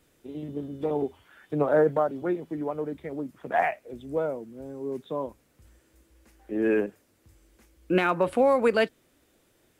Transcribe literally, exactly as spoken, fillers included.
even though, you know, everybody waiting for you, I know they can't wait for that as well, man. Real talk. Yeah. Now, before we let